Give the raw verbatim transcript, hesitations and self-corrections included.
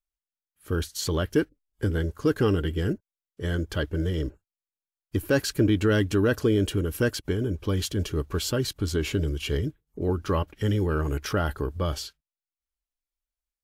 First select it, and then click on it again, and type a name. Effects can be dragged directly into an effects bin and placed into a precise position in the chain, or dropped anywhere on a track or bus.